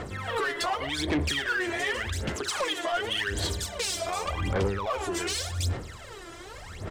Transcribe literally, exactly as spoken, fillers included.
Great talk music and theater in Hammond for twenty-five years. I learned a lot from this.